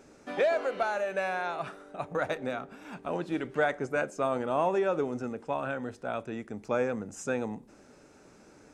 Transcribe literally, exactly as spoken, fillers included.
Everybody now. All right, now, I want you to practice that song and all the other ones in the clawhammer style till you can play them and sing them